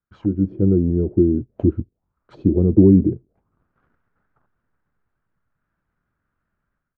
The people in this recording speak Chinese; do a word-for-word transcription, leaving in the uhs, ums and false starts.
薛之谦的音乐会就是喜欢的多一点。